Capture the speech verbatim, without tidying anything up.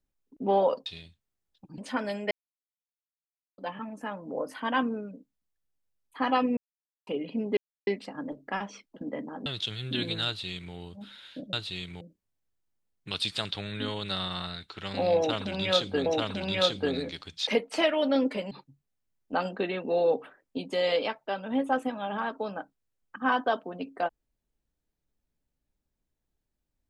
뭐 그치. 괜찮은데 나 항상 뭐 사람 사람 제일 힘들지 않을까 싶은데 나는. 사람이 좀 힘들긴 음. 하지. 뭐, 음. 하지. 뭐, 음. 뭐 직장 음. 동료나 그런 어, 사람들 눈치 동료들, 보는 어, 사람들 눈치 보는 게 동료들. 그치. 대체로는 괜, 난 그리고 이제 약간 회사 생활 하고 나, 하다 보니까